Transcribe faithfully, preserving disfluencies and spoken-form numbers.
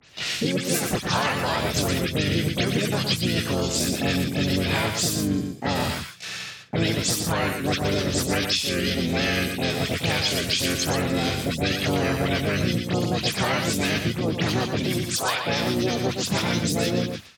He would get the car lot, so he would maybe go get a bunch of vehicles, and, and, and he would have some, uh, I mean, it's a part, like whether it was a registry in there, uh, like a cash register, it's part of the, the vehicle or whatever, he would pull a bunch of cars in there, people would come up and he would swipe them, and you know, look at times, they would